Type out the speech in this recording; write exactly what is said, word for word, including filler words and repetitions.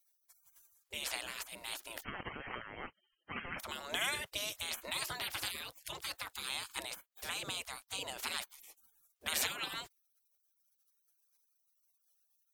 Die is helaas in negentien... Maar nu, die is negenendertig jaar, komt uit Turkije en is twee meter eenenvijftig. Dus zo lang...